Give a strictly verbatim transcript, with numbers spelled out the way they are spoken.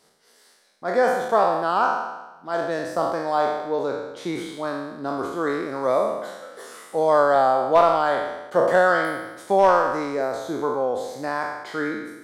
My guess is probably not. Might have been something like, will the Chiefs win number three in a row? Or uh, what am I preparing for the uh, Super Bowl snack treat?